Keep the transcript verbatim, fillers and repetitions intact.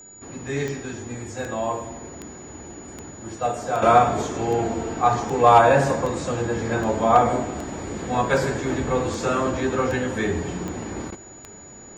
E desde dois mil e dezenove, o Estado do Ceará buscou articular essa produção de energia renovável com a perspectiva de produção de hidrogênio verde.